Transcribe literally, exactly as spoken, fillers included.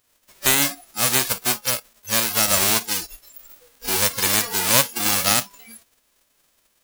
tem a audiência pública realizada ontem, o requerimento do nosso mandato,